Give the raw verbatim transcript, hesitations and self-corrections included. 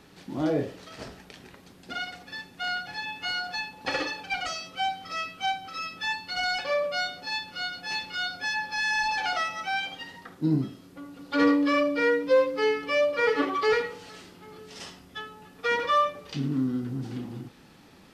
Ouais. Mmh. Mmh.